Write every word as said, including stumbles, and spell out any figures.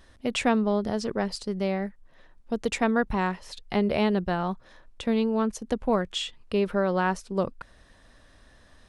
It trembled as it rested there, but the tremor passed, and Annabel, turning once at the porch, gave her a last look.